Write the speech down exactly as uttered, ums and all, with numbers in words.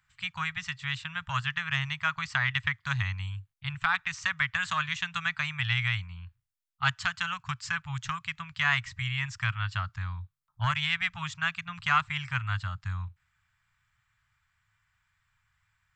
कि कोई भी सिचुएशन में पॉजिटिव रहने का कोई साइड इफेक्ट तो है नहीं। इनफैक्ट इससे बेटर सॉल्यूशन तुम्हें कहीं मिलेगा ही नहीं। अच्छा चलो खुद से पूछो कि तुम क्या एक्सपीरियंस करना चाहते हो, और ये भी पूछना कि तुम क्या फील करना चाहते हो।